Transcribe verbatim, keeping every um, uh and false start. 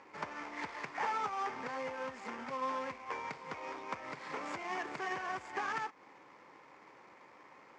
холодною зимой. Сердце раскапывает.